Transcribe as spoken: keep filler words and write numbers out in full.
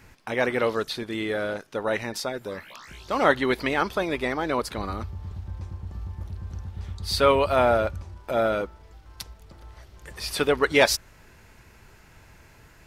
I got to get over to the uh, the right-hand side there. Don't argue with me. I'm playing the game. I know what's going on. So, uh, uh, so the yes.